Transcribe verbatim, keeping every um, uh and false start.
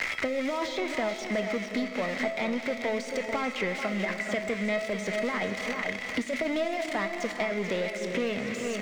The revulsion felt by good people at any proposed departure from the accepted methods of life is a familiar fact of everyday experience.